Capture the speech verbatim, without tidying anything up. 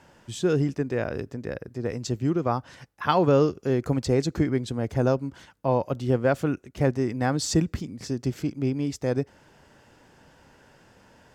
Hele den der, den der, det der interview, der var, har jo været øh, kommentatorkøbing, som jeg kalder dem, og, og de har i hvert fald kaldt det nærmest selvpinelse, det mest af det.